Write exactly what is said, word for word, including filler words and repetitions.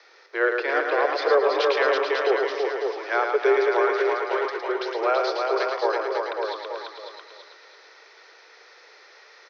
We are camped opposite our lunch camp force. Half a day's march is going to reach the last boarding party.